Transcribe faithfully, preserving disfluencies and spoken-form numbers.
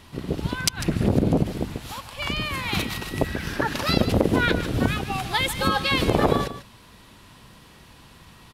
Let's go again. Come on.